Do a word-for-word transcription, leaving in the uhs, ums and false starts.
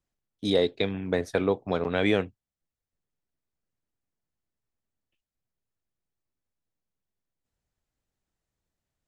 y hay que vencerlo como en un avión.